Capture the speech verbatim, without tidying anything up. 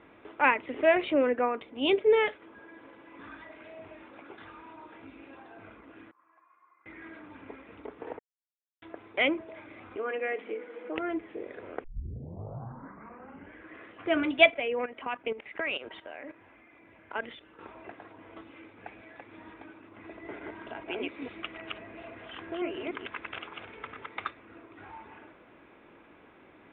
Alright, so first you want to go onto the internet. Then you want to go to find film. Then when you get there, you want to type in Scream. So I'll just type in Scream.